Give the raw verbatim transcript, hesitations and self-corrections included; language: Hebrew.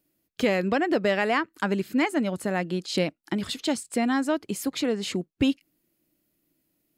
כן, בוא נדבר עליה, אבל לפני זה אני רוצה להגיד שאני חושבת שהסצנה הזאת היא סוג של איזשהו פיק